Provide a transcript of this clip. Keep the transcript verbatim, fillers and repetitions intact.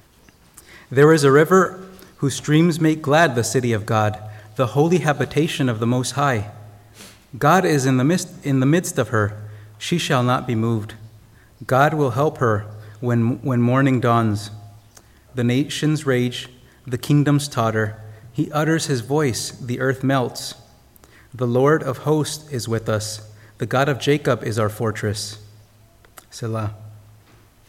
There is a river whose streams make glad the city of God, the holy habitation of the Most High. God is in the midst, in the midst of her. She shall not be moved. God will help her when, when morning dawns. The nations rage, the kingdoms totter. He utters his voice, the earth melts. The Lord of hosts is with us. The God of Jacob is our fortress. Selah.